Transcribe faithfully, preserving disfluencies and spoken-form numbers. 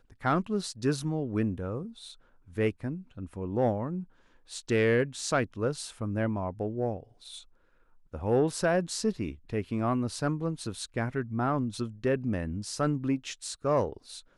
The countless dismal windows, vacant and forlorn, stared sightless from their marble walls. The whole sad city taking on the semblance of scattered mounds of dead men, sun-bleached skulls,